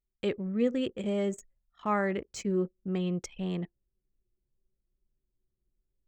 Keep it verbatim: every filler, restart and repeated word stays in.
it really is hard to maintain.